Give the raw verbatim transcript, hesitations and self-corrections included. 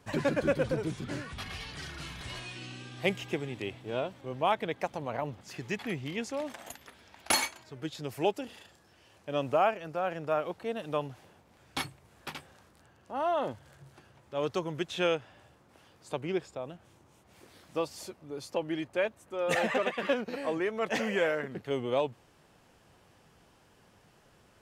Henk, ik heb een idee. Ja? We maken een katamaran. Als je dit nu hier zo, zo'n beetje een vlotter, en dan daar en daar en daar ook een, en dan... Ah. Dat we toch een beetje stabieler staan, hè? Dat is de stabiliteit, dat kan ik alleen maar toejuichen. We hebben wel